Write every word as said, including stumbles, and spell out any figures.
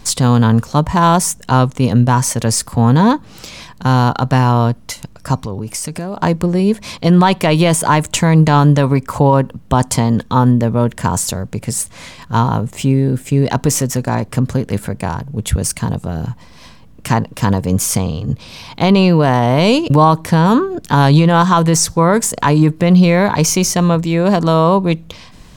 Stone on Clubhouse of the Ambassador's Corner uh, about a couple of weeks ago, I believe. And like, uh, yes, I've turned on the record button on the Rodecaster because a uh, few few episodes ago I completely forgot, which was kind of a kind kind of insane. Anyway, welcome. Uh, you know how this works. Uh, you've been here. I see some of you. Hello.